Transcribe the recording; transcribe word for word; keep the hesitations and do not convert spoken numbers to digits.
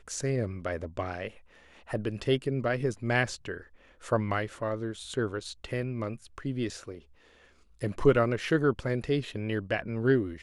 Sam, by the by, had been taken by his master from my father's service ten months previously, and put on a sugar plantation near Baton Rouge.